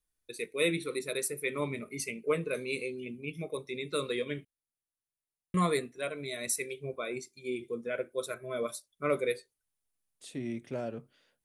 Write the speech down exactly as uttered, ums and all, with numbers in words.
se puede visualizar ese fenómeno y se encuentra en, mi, en el mismo continente donde yo me encuentro, no adentrarme a ese mismo país y encontrar cosas nuevas, ¿no lo crees? Sí, claro.